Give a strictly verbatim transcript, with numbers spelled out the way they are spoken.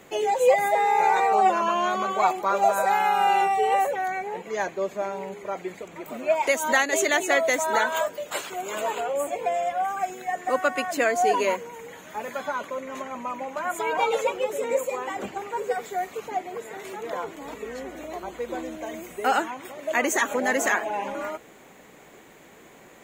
Thank you, sir! Ako na mga magwapang empleyado sa province of Guimaras. Tesda na sila, sir. Tesda. O, pa-picture. Sige. Ano ba sa aton ng mga mamo-mama? Sir, dali lang yung sila sir. Dali kong pag-short. Happy Valentine's Day. Oo. Ari sa ako na rin sa